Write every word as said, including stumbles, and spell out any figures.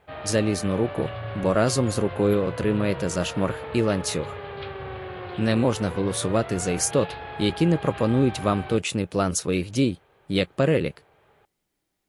залізну руку, бо разом з рукою отримаєте зашморг і ланцюг. Не можна голосувати за істот, які не пропонують вам точний план своїх дій, як перелік.